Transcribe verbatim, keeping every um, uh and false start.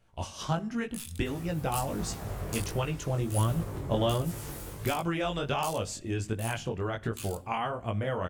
one hundred billion dollars in twenty twenty-one alone. Gabriel Nadales is the National Director for Our America.